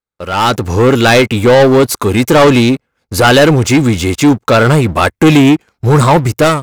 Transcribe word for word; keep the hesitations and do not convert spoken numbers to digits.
रातभर लायट यो वच करीत रावली जाल्यार म्हजीं विजेचीं उपकरणां इबाडटलीं म्हूण हांव भितां.